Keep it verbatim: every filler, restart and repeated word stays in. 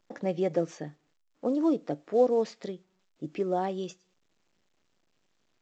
так наведался. У него и топор острый, и пила есть.